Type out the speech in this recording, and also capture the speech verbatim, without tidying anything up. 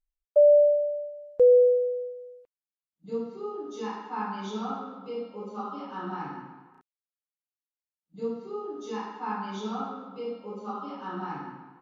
دکتر جعفرنژاد به اتاق عمل. دکتر جعفرنژاد به اتاق عمل.